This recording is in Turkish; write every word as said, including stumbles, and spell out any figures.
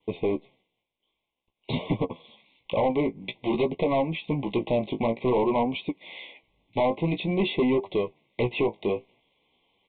Evet. Ama böyle, burada bir tane almıştım. Burada bir tane Türk marketi var. Oradan almıştık. Mantının içinde şey yoktu. Et yoktu.